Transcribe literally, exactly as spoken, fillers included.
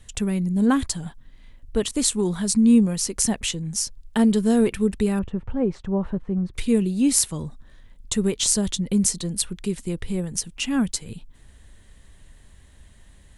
terrain in the latter, but this rule has numerous exceptions, and though it would be out of place to offer things purely useful, to which certain incidents would give the appearance of charity,